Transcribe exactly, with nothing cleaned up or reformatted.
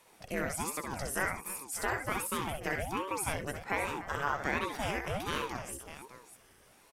Irresistible desserts. Start by saving thirty-three percent with Purdy on all Purdy hair and candles.